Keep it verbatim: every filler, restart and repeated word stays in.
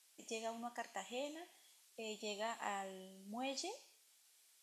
llega uno a Cartagena, eh, llega al muelle